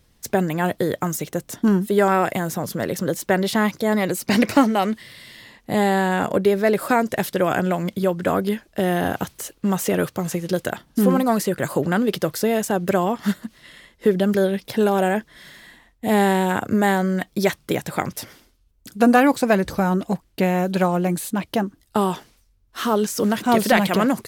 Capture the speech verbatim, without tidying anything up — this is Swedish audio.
spänningar i ansiktet. Mm. För jag är en sån som är liksom lite spänd i käken, jag är lite spänd i pannan. Eh, och det är väldigt skönt efter då en lång jobbdag eh, att massera upp ansiktet lite. Så mm. får man igång cirkulationen, vilket också är så här bra. Huden blir klarare. Eh, men jätte, jätteskönt. Den där är också väldigt skön och eh, dra längs nacken. Ja, hals och nacke. Hals och för där nacke. Kan man också